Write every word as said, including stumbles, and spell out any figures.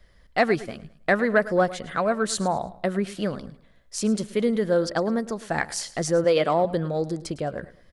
Everything, every recollection, however small, every feeling, seemed to fit into those elemental facts as though they had all been molded together.